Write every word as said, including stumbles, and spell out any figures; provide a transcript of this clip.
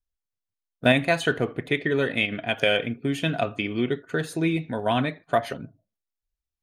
Lancaster took particular aim at the inclusion of the ludicrously moronic Prussian.